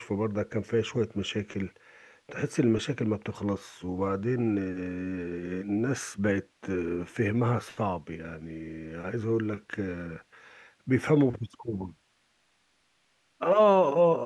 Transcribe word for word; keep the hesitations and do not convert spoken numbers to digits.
برضك كان فيها شوية مشاكل، تحس المشاكل ما بتخلص، وبعدين آه، الناس بقت آه، فهمها صعب، يعني عايز اقول لك آه، بيفهموا بصعوبة. اه اه